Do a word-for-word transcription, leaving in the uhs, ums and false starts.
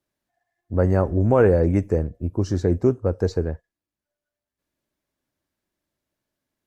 Baina umorea egiten ikusi zaitut batez ere.